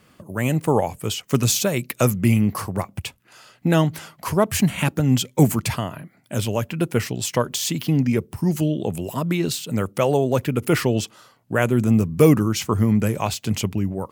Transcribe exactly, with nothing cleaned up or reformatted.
ran for office for the sake of being corrupt. No, corruption happens over time as elected officials start seeking the approval of lobbyists and their fellow elected officials rather than the voters for whom they ostensibly work.